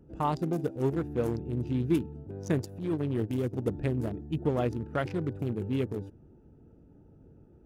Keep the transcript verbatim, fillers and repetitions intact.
possible to overfill an N G V, since fueling your vehicle depends on equalizing pressure between the vehicle's